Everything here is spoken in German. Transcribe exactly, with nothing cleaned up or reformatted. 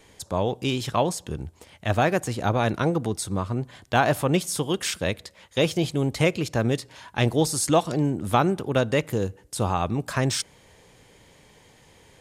Bau, ehe ich raus bin. Er weigert sich aber, ein Angebot zu machen. Da er vor nichts zurückschreckt, rechne ich nun täglich damit, ein großes Loch in Wand oder Decke zu haben, kein Sch